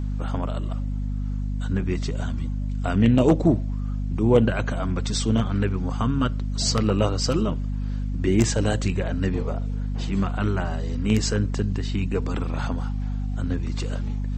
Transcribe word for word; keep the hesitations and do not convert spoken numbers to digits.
rahamar Allah. Annabi ya ce amin. Amin na uku, duk wanda aka ambaci sunan annabi Muhammad sallallahu alaihi wasallam bai yi salati ga annabi ba, shi ma Allah ya nisantar da shi gabar rahama. Annabi ya ce amin.